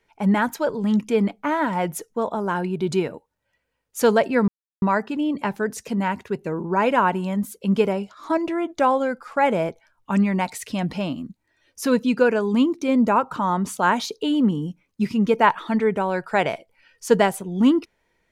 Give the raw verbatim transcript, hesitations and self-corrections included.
And that's what LinkedIn ads will allow you to do. So let your marketing efforts connect with the right audience and get a one hundred dollars credit on your next campaign. So if you go to linkedin.com slash Amy, you can get that one hundred dollars credit. So that's LinkedIn.